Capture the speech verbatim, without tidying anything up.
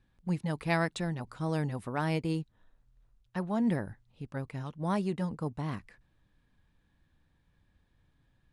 We've no character, no color, no variety. I wonder," he broke out, "why you don't go back."